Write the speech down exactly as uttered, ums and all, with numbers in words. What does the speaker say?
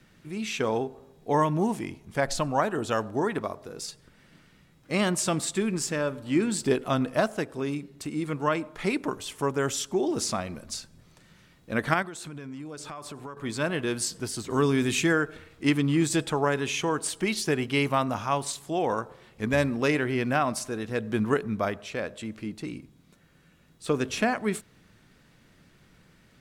T V show or a movie. In fact, some writers are worried about this. And some students have used it unethically to even write papers for their school assignments. And a congressman in the U S House of Representatives, this is earlier this year, even used it to write a short speech that he gave on the House floor, and then later he announced that it had been written by Chat G P T. So the chat ref-